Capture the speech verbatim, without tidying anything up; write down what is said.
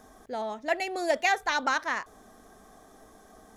หรอแล้วในมือแก้วสตาร์บัคอะ